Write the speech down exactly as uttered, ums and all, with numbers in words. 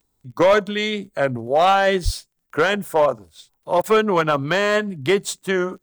godly and wise grandfathers. Often when a man gets to